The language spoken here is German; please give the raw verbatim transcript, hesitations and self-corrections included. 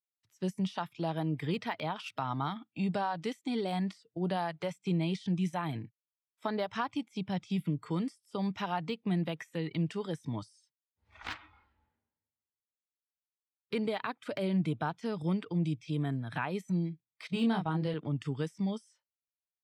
Wissenschaftlerin Greta Erschbarmer über Disneyland oder Destination Design. Von der partizipativen Kunst zum Paradigmenwechsel im Tourismus. In der aktuellen Debatte rund um die Themen Reisen, Klimawandel und Tourismus